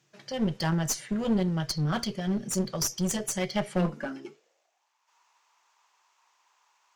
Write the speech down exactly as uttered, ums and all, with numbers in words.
Kontakte mit damals führenden Mathematikern sind aus dieser Zeit hervorgegangen.